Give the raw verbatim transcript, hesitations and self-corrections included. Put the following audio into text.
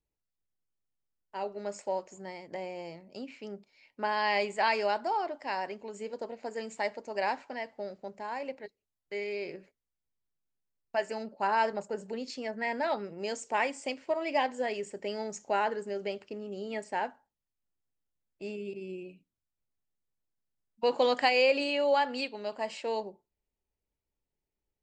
algumas fotos, né? É, enfim. Mas, ah, eu adoro, cara. Inclusive, eu tô pra fazer um ensaio fotográfico, né, com, com o Tyler, pra poder fazer um quadro, umas coisas bonitinhas, né? Não, meus pais sempre foram ligados a isso. Eu tenho uns quadros meus bem pequenininhos, sabe? E vou colocar ele e o amigo, meu cachorro.